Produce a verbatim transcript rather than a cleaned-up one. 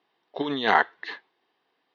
cognac